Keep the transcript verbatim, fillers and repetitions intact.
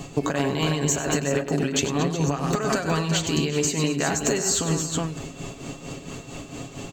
ucraineni în satele Republicii Moldova. Protagoniștii emisiunii de astăzi sunt, sunt